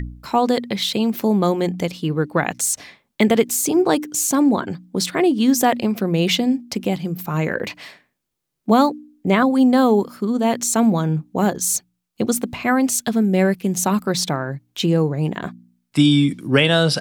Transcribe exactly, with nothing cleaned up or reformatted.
called it a shameful moment that he regrets, and that it seemed like someone was trying to use that information to get him fired. Well, now we know who that someone was. It was the parents of American soccer star Gio Reyna. The Reynas